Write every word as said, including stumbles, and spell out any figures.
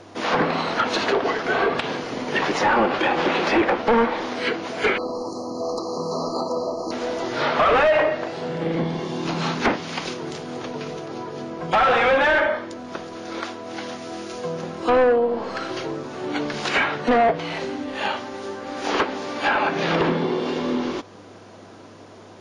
Just don't worry about it. If it's Alan, Beth, we can take him. Harley? Harley, you in there? Oh, Matt.